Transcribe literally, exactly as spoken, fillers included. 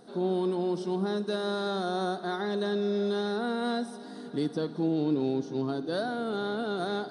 كونوا شهداء على الناس لتكونوا شهداء